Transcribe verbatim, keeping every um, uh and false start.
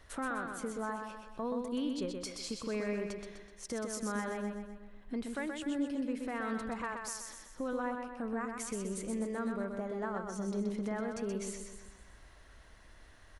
France is like old Egypt, she queried, still smiling, and Frenchmen can be found, perhaps, who are like Araxes in the number of their loves and infidelities.